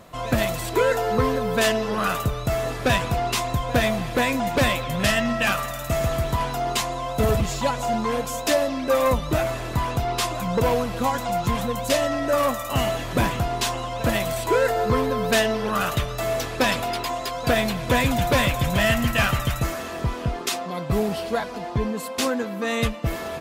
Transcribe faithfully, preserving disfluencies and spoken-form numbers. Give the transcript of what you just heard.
Bang, skirt, bring the van around. Bang, bang, bang, bang, man down. thirty shots in the extendo. Blowing cartridges, Nintendo. Uh, bang, bang, skirt, bring the van around. Bang, bang, bang, bang, man down. My goon strapped up in the Sprinter van.